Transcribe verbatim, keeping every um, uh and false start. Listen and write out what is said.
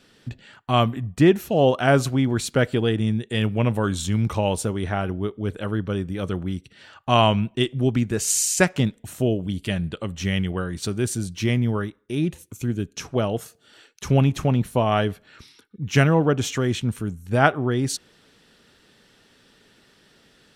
Um, did fall, as we were speculating in one of our Zoom calls that we had w- with everybody the other week. Um, it will be the second full weekend of January. So this is January eighth through the twelfth, twenty twenty-five. General registration for that race